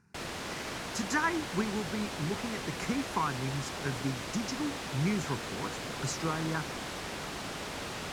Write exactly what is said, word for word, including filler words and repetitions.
Today we will be looking at the key findings of the Digital News Report Australia